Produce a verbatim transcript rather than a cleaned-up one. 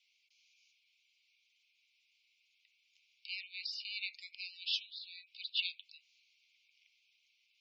Первая серия, как я нашел свою перчатку.